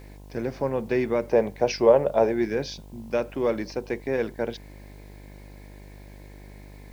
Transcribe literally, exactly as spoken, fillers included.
Telefono dei baten kasuan, adibidez, datua litzateke elkarrizketa.